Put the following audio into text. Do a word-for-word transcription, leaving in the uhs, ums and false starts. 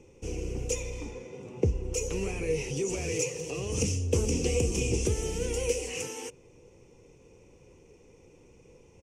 I'm ready, you ready? Uh. I'm making